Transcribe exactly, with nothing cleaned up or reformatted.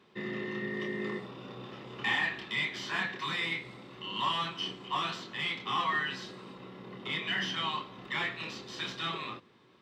At exactly launch plus eight hours, inertial guidance system